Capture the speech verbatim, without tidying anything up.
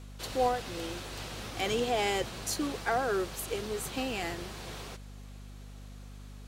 toward me, and he had two herbs in his hand.